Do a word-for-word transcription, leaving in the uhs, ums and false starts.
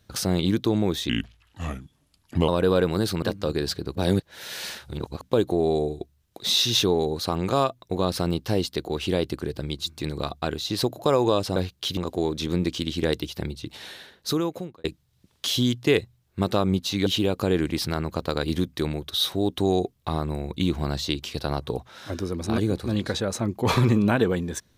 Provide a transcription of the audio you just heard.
たくさんいると思うし、はい、まあ、我々もねそのやったわけですけど、やっぱりこう師匠さんが小川さんに対してこう開いてくれた道っていうのがあるし、そこから小川さんがこう自分で切り開いてきた道、それを今回聞いてまた道が開かれるリスナーの方がいるって思うと、相当あのいいお話聞けたなと。ありがとうございます。ありがとうございます。何かしら参考になればいいんです。